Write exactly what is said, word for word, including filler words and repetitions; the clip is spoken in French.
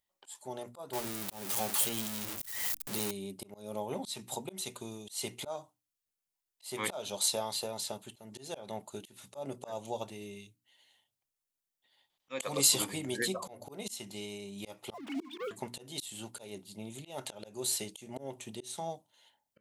Ce qu'on n'aime pas dans les, dans les grands prix des, des Moyen-Orient, c'est le problème, c'est que c'est plat. C'est Oui, plat, genre c'est un, c'est un, c'est un putain de désert, donc euh, tu peux pas ne pas avoir des... ouais, t'as Tous pas les trop de circuits visibilité mythiques par qu'on contre. connaît, c'est des... Il y a plein... Comme tu as dit, Suzuka, il y a des dénivelés, Interlagos, c'est tu montes, tu descends.